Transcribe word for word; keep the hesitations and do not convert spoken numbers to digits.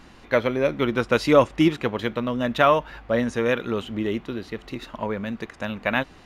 Casualidad que ahorita está Sea of Thieves, que por cierto ando enganchado. Váyanse a ver los videitos de Sea of Thieves, obviamente, que está en el canal.